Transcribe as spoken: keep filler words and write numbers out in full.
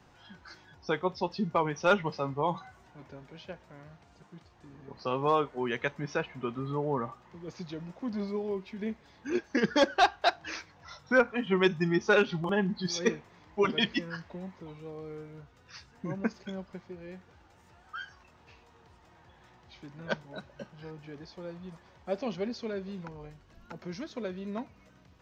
cinquante centimes par message, moi ça me va. Oh, t'es un peu cher quand même. Ça, coûte, bon, ça va gros, il y a quatre messages, tu dois deux euros là. Bah, c'est déjà beaucoup deux euros enculé. Après je vais mettre des messages moi-même, tu ouais, sais. Pour les vite. Un compte, genre euh... oh, mon streamer préféré. Je fais de n'importe quoi. J'aurais dû aller sur la ville. Attends, je vais aller sur la ville en vrai. On peut jouer sur la ville, non?